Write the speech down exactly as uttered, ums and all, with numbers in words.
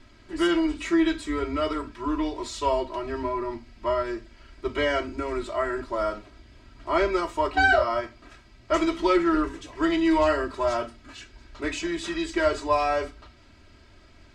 Been treated to another brutal assault on your modem by the band known as Ironclad. I am that fucking guy, having the pleasure of bringing you Ironclad. Make sure you see these guys live.